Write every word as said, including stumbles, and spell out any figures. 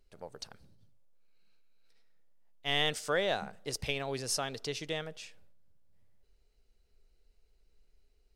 of overtime. And Freya, is pain always a sign of tissue damage?